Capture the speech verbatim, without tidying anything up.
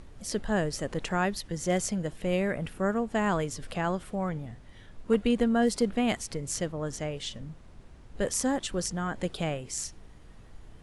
Suppose that the tribes possessing the fair and fertile valleys of California would be the most advanced in civilization, but such was not the case.